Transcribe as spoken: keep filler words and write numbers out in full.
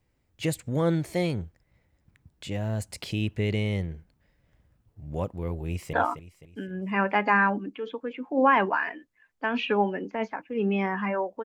Just one thing. Just keep it in. What were we 的，thinking? 嗯，还有大家我们就是会去户外玩，当时我们在小区里面，还有或